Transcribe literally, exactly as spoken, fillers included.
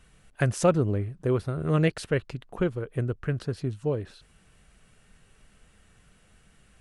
And suddenly there was an unexpected quiver in the princess's voice.